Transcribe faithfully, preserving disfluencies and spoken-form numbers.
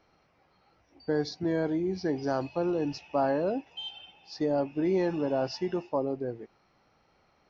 Pesniary's example inspired Siabry and Verasy to follow their way.